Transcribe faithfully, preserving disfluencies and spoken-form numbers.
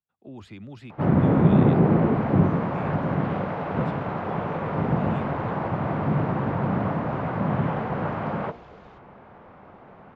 uusia musiikkityylejä.